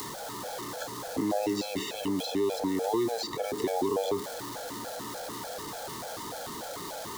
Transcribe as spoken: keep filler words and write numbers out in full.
Найди фильм «Звездные войны. Скрытая угроза».